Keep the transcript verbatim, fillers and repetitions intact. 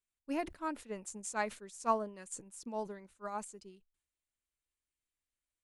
We had confidence in Cypher's sullenness and smoldering ferocity.